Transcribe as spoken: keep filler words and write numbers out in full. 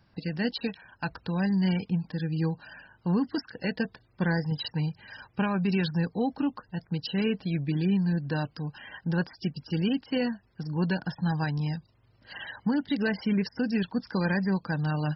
Передачи «Актуальное интервью». Выпуск этот праздничный. Правобережный округ отмечает юбилейную дату – двадцатипятилетие с года основания. Мы пригласили в студию Иркутского радиоканала